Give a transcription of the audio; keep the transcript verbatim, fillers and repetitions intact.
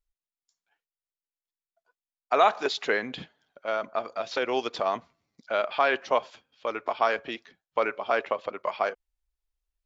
I like this trend. Um, I, I say it all the time. Uh, higher trough followed by higher peak, followed by higher trough, followed by higher